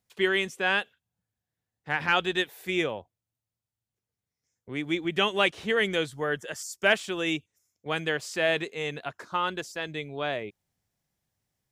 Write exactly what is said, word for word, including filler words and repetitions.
experienced that? How did it feel? We, we, we don't like hearing those words, especially when they're said in a condescending way.